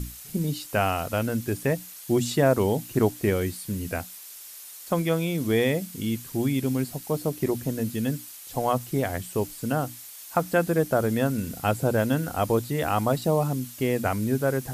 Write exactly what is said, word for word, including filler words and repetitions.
힘이시다 라는 뜻의 오시아로 기록되어 있습니다. 성경이 왜 이 두 이름을 섞어서 기록했는지는 정확히 알 수 없으나 학자들에 따르면 아사랴는 아버지 아마샤와 함께 남유다를